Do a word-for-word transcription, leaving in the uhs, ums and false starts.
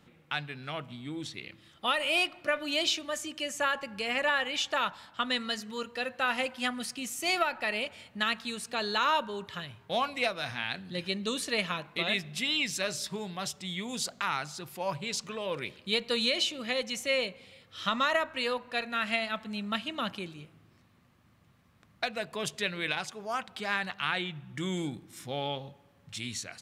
and not use him. और एक प्रभु यीशु मसीह के साथ गहरा रिश्ता हमें मजबूर करता है कि हम उसकी सेवा करें, ना कि उसका लाभ उठाएं. On the other hand, लेकिन दूसरे हाथ पर, it is Jesus who must use us for his glory. ये तो यीशु है जिसे हमारा प्रयोग करना है अपनी महिमा के लिए. And the question will ask, what can I do for Jesus?